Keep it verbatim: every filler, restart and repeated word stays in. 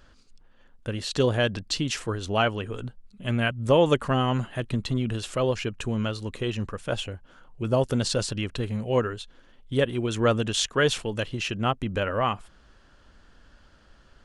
that he still had to teach for his livelihood, and that though the Crown had continued his fellowship to him as Lucasian professor without the necessity of taking orders, yet it was rather disgraceful that he should not be better off.